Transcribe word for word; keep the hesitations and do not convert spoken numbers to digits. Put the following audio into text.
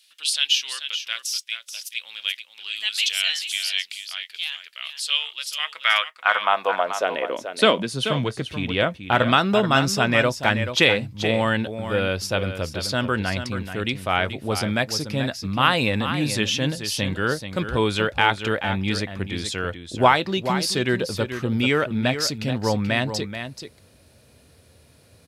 percent sure, but that's the that's the only like blues jazz music I could think about. So let's talk about Armando Manzanero. So this is from Wikipedia. Armando Manzanero Canché, born the seventh of December nineteen thirty-five, was a Mexican Mayan musician, singer, composer, actor, and music producer, widely considered the premier Mexican romantic